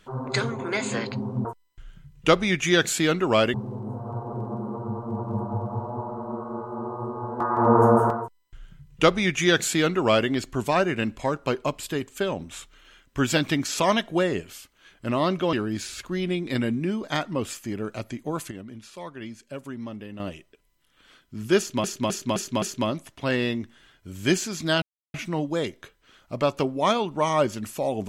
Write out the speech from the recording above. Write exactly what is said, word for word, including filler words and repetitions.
Don't miss it. W G X C Underwriting. W G X C Underwriting is provided in part by Upstate Films, presenting Sonic Wave, an ongoing series screening in a new Atmos theater at the Orpheum in Saugerties every Monday night. This month, month, month, month, month playing This is National Wake, about the wild rise and fall of